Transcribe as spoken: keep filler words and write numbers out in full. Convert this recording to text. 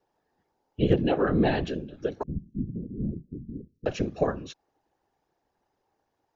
He had never imagined that such importance